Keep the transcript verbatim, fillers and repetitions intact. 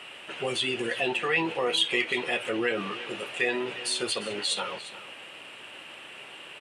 was either entering or escaping at the rim with a thin, sizzling sound.